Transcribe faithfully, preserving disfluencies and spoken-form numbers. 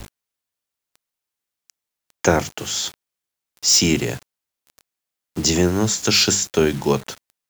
тартус, сирия, девяносто шестой год.